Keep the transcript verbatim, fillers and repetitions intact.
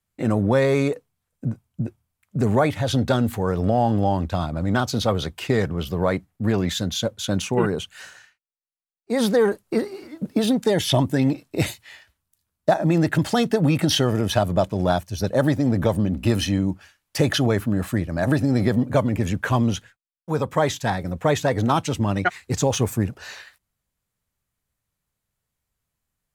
in a way th- the right hasn't done for a long, long time. I mean, not since I was a kid was the right really cens- censorious. Mm. Is there, isn't there something... I mean, the complaint that we conservatives have about the left is that everything the government gives you takes away from your freedom. Everything the government gives you comes with a price tag, and the price tag is not just money, it's also freedom.